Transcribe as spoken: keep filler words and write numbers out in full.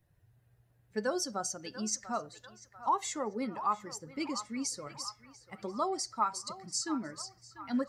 For those of us on the East Coast, offshore wind offers the biggest resource at the lowest cost to consumers and with